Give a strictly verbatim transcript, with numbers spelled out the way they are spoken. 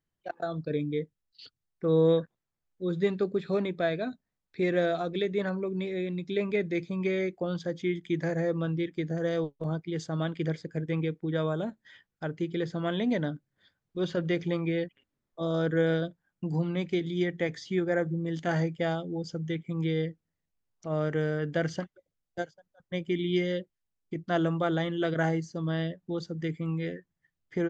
आराम करेंगे। तो उस दिन तो कुछ हो नहीं पाएगा। फिर अगले दिन हम लोग नि, निकलेंगे, देखेंगे कौन सा चीज़ किधर है, मंदिर किधर है, वहाँ के लिए सामान किधर से खरीदेंगे, पूजा वाला आरती के लिए सामान लेंगे ना, वो सब देख लेंगे। और घूमने के लिए टैक्सी वगैरह भी मिलता है क्या, वो सब देखेंगे। और दर्शन दर्शन करने के लिए कितना लंबा लाइन लग रहा है इस समय, वो सब देखेंगे। फिर